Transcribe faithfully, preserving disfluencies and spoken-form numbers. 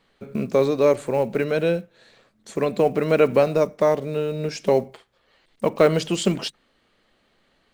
Não estás a dar, foram a primeira, foram então a primeira banda a estar no- nos top. Ok, mas tu sempre